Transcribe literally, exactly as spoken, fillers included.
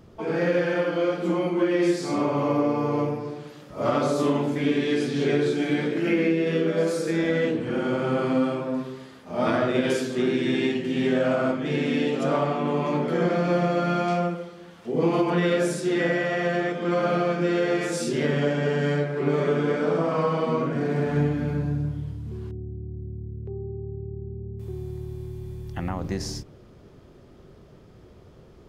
Lève tout-puissant, à son Fils Jésus-Christ le Seigneur, à l'Esprit qui habite en nos cœurs, pour les siècles des siècles. Amen. And now this